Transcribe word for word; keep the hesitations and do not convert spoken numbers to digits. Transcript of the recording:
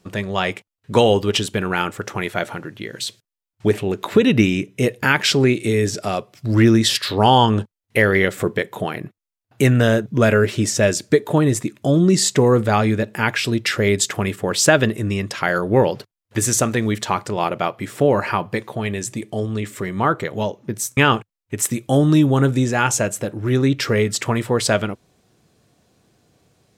something like gold, which has been around for twenty-five hundred years. With liquidity, it actually is a really strong area for Bitcoin. In the letter, he says, Bitcoin is the only store of value that actually trades twenty-four seven in the entire world. This is something we've talked a lot about before, how Bitcoin is the only free market. Well, it's out. It's the only one of these assets that really trades twenty-four seven.